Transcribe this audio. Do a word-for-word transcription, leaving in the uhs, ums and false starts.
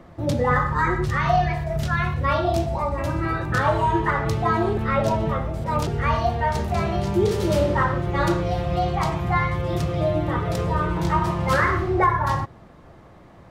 In black one, I am S S one. My name is Anamana. I am Pakistani. I am Pakistani. I am Pakistani. We play in Pakistan. We play in Pakistan. We play in Pakistan. Pakistan Zindabad.